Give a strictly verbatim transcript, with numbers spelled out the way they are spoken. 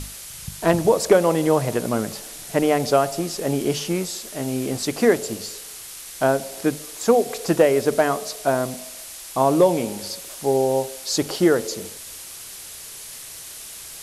And what's going on in your head at the moment? Any anxieties, any issues, any insecurities? Uh, the talk today is about um, our longings for security.